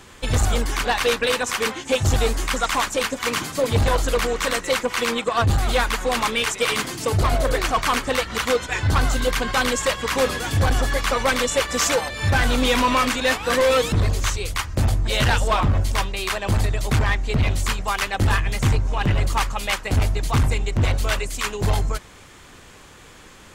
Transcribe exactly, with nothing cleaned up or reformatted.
Skin, like Beyblade I spin, hatred in, cause I can't take a thing. Throw your girl to the wall till I take a fling. You gotta be out before my mates get in. So come correct, I'll come collect the goods. Punch your lip and done your set for good. Run for quick, I'll run your set to shoot. Finally me and my mumsy left the hood. Shit, yeah that one. From day when I was a little grime kid, M C running about and a sick one. And they can't come at the head, they bust in your dead murder scene all over.